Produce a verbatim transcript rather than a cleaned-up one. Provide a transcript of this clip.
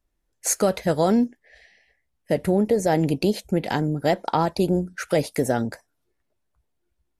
Scott Heron vertonte sein Gedicht mit einem Rap-artigen Sprechgesang.